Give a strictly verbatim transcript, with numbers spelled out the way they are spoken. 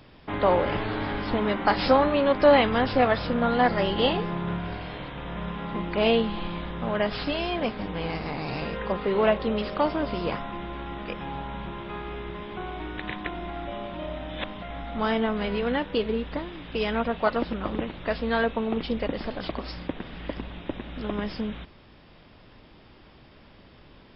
Se me pasó un minuto de más y a ver si no la regué. Ok, ahora sí, déjenme configurar aquí mis cosas y ya. Okay. Bueno, me dio una piedrita que ya no recuerdo su nombre. Casi no le pongo mucho interés a las cosas. No me es un